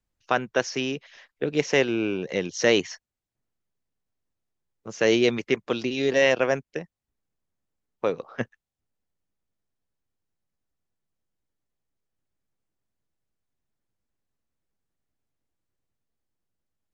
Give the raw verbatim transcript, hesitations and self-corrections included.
Fantasy, creo que es el, el seis. Entonces ahí en mis tiempos libres de repente juego.